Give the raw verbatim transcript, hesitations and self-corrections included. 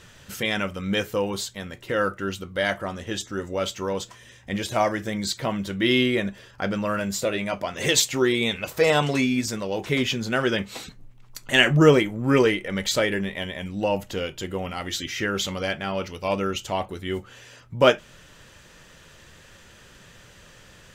fan of the mythos and the characters, the background, the history of Westeros, and just how everything's come to be. And I've been learning, studying up on the history and the families and the locations and everything. And I really, really am excited and, and, and love to, to go and obviously share some of that knowledge with others, talk with you. But